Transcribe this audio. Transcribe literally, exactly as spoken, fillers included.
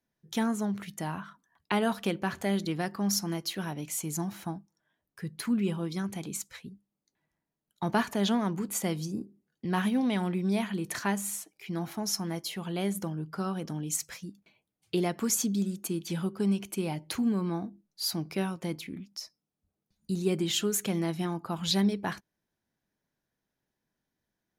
quinze ans plus tard, alors qu'elle partage des vacances en nature avec ses enfants, que tout lui revient à l'esprit. En partageant un bout de sa vie, Marion met en lumière les traces qu'une enfance en nature laisse dans le corps et dans l'esprit, et la possibilité d'y reconnecter à tout moment son cœur d'adulte. Il y a des choses qu'elle n'avait encore jamais partagées.